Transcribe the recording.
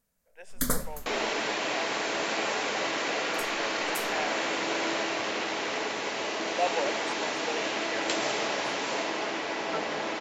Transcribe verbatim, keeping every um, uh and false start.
This is the moment. Level of responsibility.